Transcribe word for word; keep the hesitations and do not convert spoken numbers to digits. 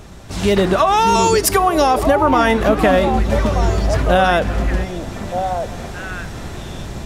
Get it. Oh, it's going off. Never mind. Okay. Uh,